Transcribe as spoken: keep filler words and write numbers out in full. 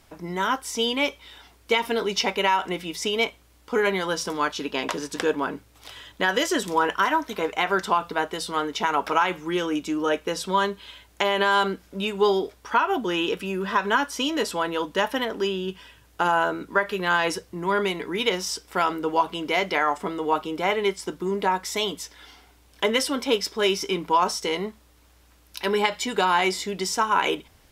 I've not seen it, definitely check it out. And if you've seen it, put it on your list and watch it again because it's a good one. Now this is one, I don't think I've ever talked about this one on the channel, but I really do like this one. And um, you will probably, if you have not seen this one, you'll definitely um, recognize Norman Reedus from The Walking Dead, Daryl from The Walking Dead, and it's The Boondock Saints. And this one takes place in Boston, and we have two guys who decide